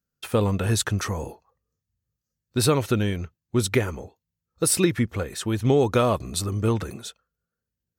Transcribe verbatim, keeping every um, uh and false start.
fell under his control. This afternoon was Gamel, a sleepy place with more gardens than buildings.